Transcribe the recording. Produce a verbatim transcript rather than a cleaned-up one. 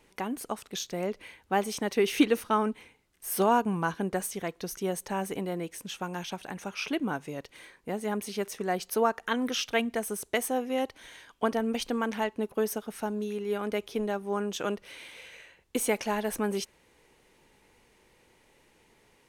ganz oft gestellt, weil sich natürlich viele Frauen Sorgen machen, dass die Rektusdiastase in der nächsten Schwangerschaft einfach schlimmer wird. Ja, sie haben sich jetzt vielleicht so arg angestrengt, dass es besser wird und dann möchte man halt eine größere Familie und der Kinderwunsch und ist ja klar, dass man sich